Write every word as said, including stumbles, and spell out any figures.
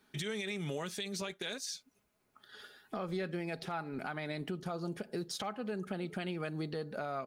You doing any more things like this? Oh, we are doing a ton. I mean, in two thousand, it started in twenty twenty when we did uh,